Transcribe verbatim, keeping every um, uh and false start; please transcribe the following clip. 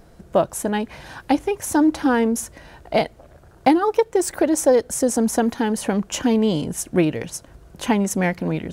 books. And I, I think sometimes, and I'll get this criticism sometimes from Chinese readers, Chinese American readers.